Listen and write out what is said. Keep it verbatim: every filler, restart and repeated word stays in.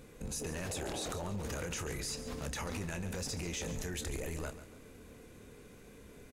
And answers gone without a trace. A Target Night investigation Thursday at eleven.